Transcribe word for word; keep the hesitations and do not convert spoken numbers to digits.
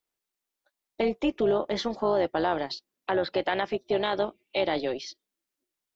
El título es un juego de palabras, a los que tan aficionado era Joyce.